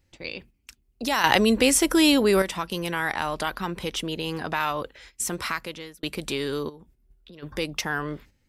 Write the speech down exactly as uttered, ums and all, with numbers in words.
tree. Yeah, I mean, basically, we were talking in our Elle dot com pitch meeting about some packages we could do, you know, big term